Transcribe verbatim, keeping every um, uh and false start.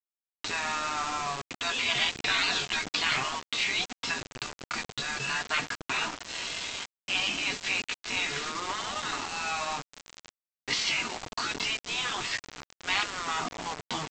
de, de l'héritage de quarante-huit, donc de la Nakba. Et effectivement, euh, c'est au quotidien, même en tant